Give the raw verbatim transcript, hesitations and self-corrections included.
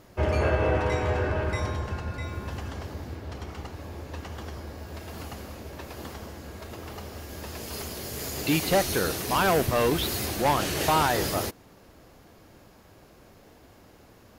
Detector, milepost one five.